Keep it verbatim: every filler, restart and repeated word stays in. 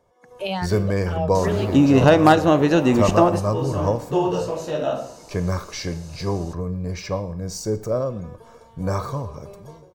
And, uh, e mais uma vez eu digo, estão à disposição toda a sociedade. که نقش جور و نشان ستم نخواهد بود.